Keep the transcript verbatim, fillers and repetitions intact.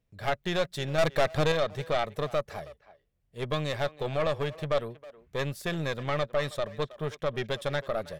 ଘାଟିର ଚିନାର କାଠରେ ଅଧିକ ଆର୍ଦ୍ରତା ଥାଏ ଏବଂ ଏହା କୋମଳ ହୋଇଥିବାରୁ ପେନ୍ସିଲ ନିର୍ମାଣ ପାଇଁ ସର୍ବୋତ୍କୃଷ୍ଟ ବିବେଚନା କରାଯାଏ।